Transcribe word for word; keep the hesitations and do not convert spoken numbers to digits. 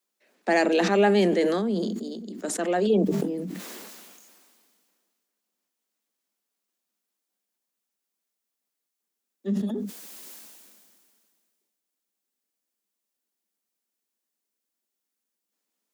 para relajar la mente, ¿no? Y, y, y pasarla bien también. Ujú.